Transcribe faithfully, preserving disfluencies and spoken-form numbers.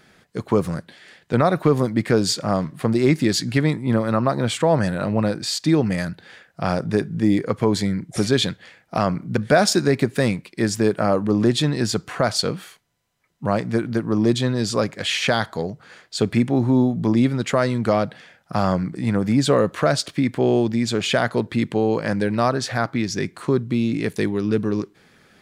equivalent. They're not equivalent because um, from the atheists giving, you know, and I'm not going to straw man it. I want to steel man uh, the, the opposing position. Um, the best that they could think is that uh, religion is oppressive, right? That, that religion is like a shackle. So people who believe in the triune God, um, you know, these are oppressed people, these are shackled people, and they're not as happy as they could be if they were liberal.